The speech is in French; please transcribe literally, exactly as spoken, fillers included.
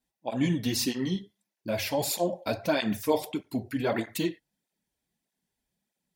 En une décennie, la chanson atteint une forte popularité.